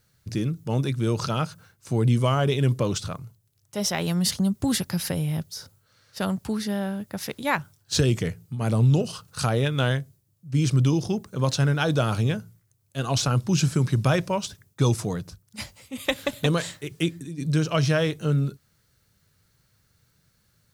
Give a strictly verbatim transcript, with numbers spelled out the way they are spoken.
in, want ik wil graag voor die waarde in een post gaan. Tenzij je misschien een poezencafé hebt. Zo'n poezencafé, ja. Zeker, maar dan nog ga je naar wie is mijn doelgroep en wat zijn hun uitdagingen. En als daar een poezenfilmpje bij past, go for it. Nee, maar ik, ik, dus als jij een